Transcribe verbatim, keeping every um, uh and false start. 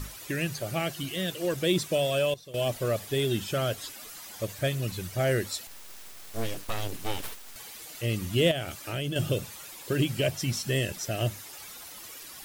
If you're into hockey and or baseball, I also offer up daily shots of Penguins and Pirates. And yeah, I know, pretty gutsy stance, huh?